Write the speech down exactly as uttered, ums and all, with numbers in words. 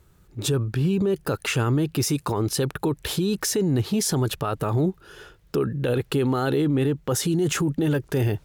जब भी मैं कक्षा में किसी कॉन्सेप्ट को ठीक से नहीं समझ पाता हूँ तो डर के मारे मेरे पसीने छूटने लगते हैं।